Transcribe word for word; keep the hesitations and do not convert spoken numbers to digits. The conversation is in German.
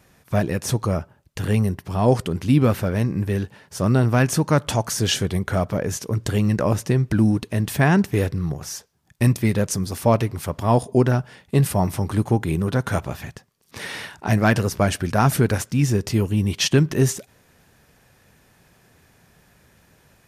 weil er Zucker dringend braucht und lieber verwenden will, sondern weil Zucker toxisch für den Körper ist und dringend aus dem Blut entfernt werden muss. Entweder zum sofortigen Verbrauch oder in Form von Glykogen oder Körperfett. Ein weiteres Beispiel dafür, dass diese Theorie nicht stimmt, ist